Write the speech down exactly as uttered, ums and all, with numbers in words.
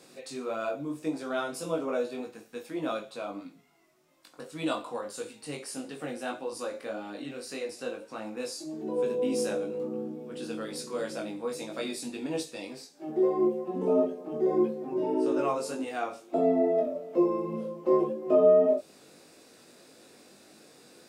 to uh, move things around, similar to what I was doing with the, the three note um, the three note chord. So if you take some different examples, like uh, you know, say instead of playing this for the B seven, which is a very square sounding voicing, if I use some diminished things, so then all of a sudden you have